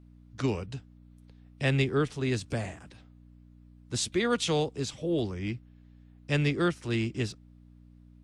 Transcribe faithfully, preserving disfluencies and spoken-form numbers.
good and the earthly is bad. The spiritual is holy and the earthly is